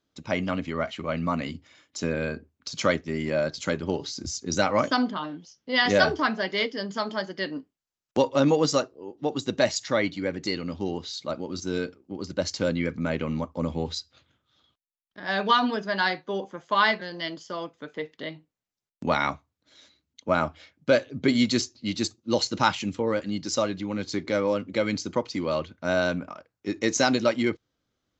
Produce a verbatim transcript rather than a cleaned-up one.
to pay none of your actual own money to to trade the uh, to trade the horse. Is is that right? Sometimes, yeah, yeah. Sometimes I did, and sometimes I didn't. What and what was like? What was the best trade you ever did on a horse? Like, what was the what was the best turn you ever made on on a horse? Uh, one was when I bought for five and then sold for fifty. Wow, wow! But but you just you just lost the passion for it, and you decided you wanted to go on go into the property world. Um, it, it sounded like you were